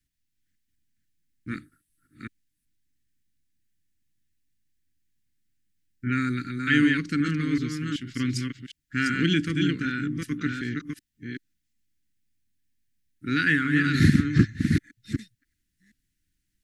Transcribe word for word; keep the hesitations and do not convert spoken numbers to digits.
لا لا لا لا، ايوه، هي اكتر ناس بتعوز بس مش في فرنسا. ها قول لي، طب انت بتفكر في ايه؟ لا يا عم